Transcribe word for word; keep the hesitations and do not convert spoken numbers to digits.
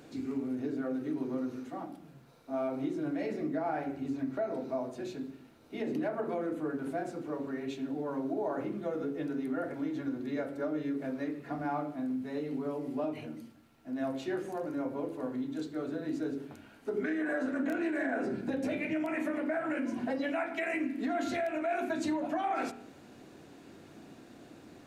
His are the people who voted for Trump. Uh, he's an amazing guy. He's an incredible politician. He has never voted for a defense appropriation or a war. He can go to the, into the American Legion or the V F W, and they come out and they will love him. And they'll cheer for him and they'll vote for him. He just goes in and he says, the millionaires and the billionaires, they're taking your money from the veterans, and you're not getting your share of the benefits you were promised.